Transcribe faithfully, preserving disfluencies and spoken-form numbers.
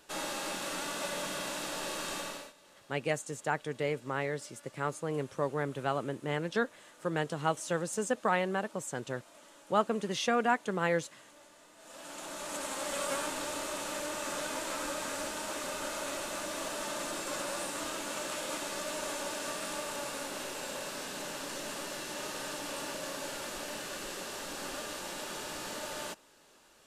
My guest is Doctor Dave Myers. He's the Counseling and Program Development Manager for Mental Health Services at Bryan Medical Center. Welcome to the show, Doctor Myers.